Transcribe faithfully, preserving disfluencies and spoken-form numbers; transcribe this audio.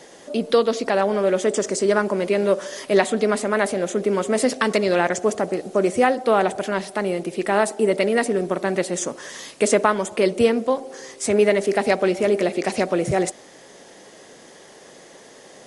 Y todos y cada uno de los hechos que se llevan cometiendo en las últimas semanas y en los últimos meses han tenido la respuesta policial. Todas las personas están identificadas y detenidas, y lo importante es eso, que sepamos que el tiempo se mide en eficacia policial y que la eficacia policial es